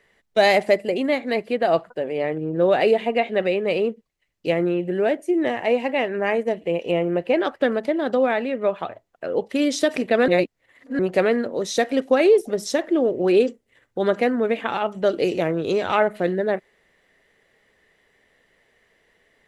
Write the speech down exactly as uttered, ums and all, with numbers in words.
ف... فتلاقينا احنا كده اكتر، يعني اللي هو اي حاجة احنا بقينا ايه. يعني دلوقتي ان اي حاجة انا عايزة في- يعني مكان، اكتر مكان هدور عليه الراحة. اوكي الشكل كمان يعني، يعني كمان الشكل كويس، بس شكل و- وايه، ومكان مريح افضل ايه، يعني ايه اعرف ان انا